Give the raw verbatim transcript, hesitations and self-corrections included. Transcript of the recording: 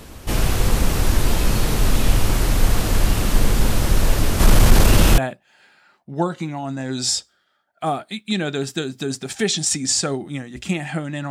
That working on those, uh, you know, those, those, those deficiencies. So, you know, you can't hone in on